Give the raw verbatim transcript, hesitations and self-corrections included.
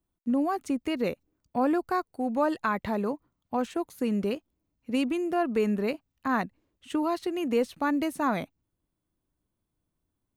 ᱱᱚᱣᱟ ᱪᱤᱛᱟᱹᱨ ᱨᱮ ᱚᱞᱚᱠᱟ ᱠᱩᱵᱚᱞ ᱟᱴᱷᱟᱞᱳ, ᱚᱥᱳᱠ ᱥᱤᱱᱰᱮ, ᱨᱤᱵᱤᱱᱫᱚᱨᱚ ᱵᱮᱱᱫᱨᱮ ᱟᱨ ᱥᱩᱦᱟᱥᱤᱱᱤ ᱫᱮᱥᱯᱟᱱᱰᱮ ᱥᱟᱣ ᱮ